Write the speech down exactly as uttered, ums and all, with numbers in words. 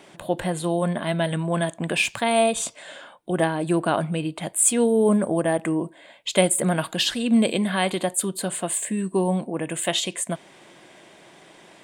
pro Person einmal im Monat ein Gespräch oder Yoga und Meditation oder du stellst immer noch geschriebene Inhalte dazu zur Verfügung oder du verschickst noch